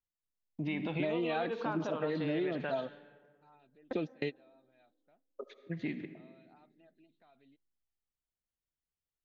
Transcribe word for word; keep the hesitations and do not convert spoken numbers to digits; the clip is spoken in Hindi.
जी, तो हीरो नहीं यार, ज़रूर इसका खून आंसर होना सफेद चाहिए नहीं होता। मिस्टर। हाँ बिल्कुल सही जवाब है आपका। जी जी। और आपने अपनी काबिलियत